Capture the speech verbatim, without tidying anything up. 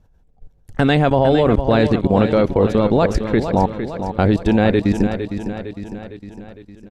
And they have a whole lot of players that you want to go for as well, like Chris Long, uh, who's donated his